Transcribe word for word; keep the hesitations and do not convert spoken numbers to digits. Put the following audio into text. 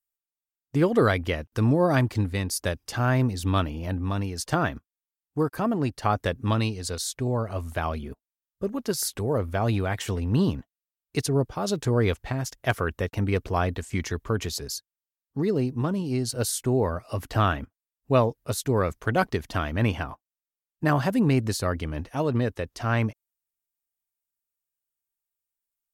The older I get, the more I'm convinced that time is money and money is time. We're commonly taught that money is a store of value. But what does store of value actually mean? It's a repository of past effort that can be applied to future purchases. Really, money is a store of time. Well, a store of productive time, anyhow. Now, having made this argument, I'll admit that time